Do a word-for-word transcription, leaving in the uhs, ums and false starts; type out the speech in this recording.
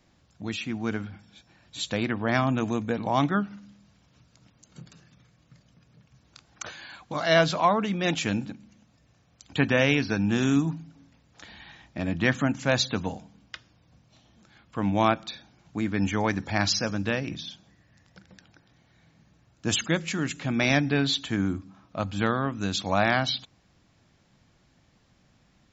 Wish he would have stayed around a little bit longer. Well, as already mentioned, today is a new and a different festival from what we've enjoyed the past seven days. The Scriptures command us to observe this last